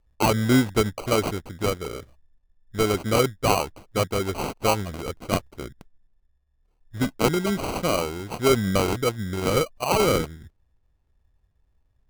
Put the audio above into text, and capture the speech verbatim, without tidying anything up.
I moved them closer together. There is no doubt that they were strongly attracted. The enemy cells were made of mirror iron.